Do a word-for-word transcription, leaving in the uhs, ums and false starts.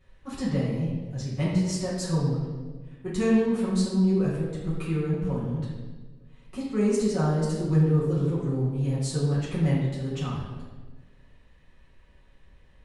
After day, as he bent his steps homeward, returning from some new effort to procure employment, Kit raised his eyes to the window of the little room he had so much commended to the child.